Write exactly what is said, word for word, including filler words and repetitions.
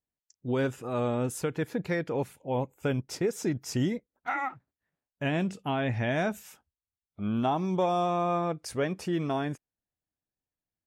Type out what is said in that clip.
with a certificate of authenticity. Ah! And I have number twenty-nine.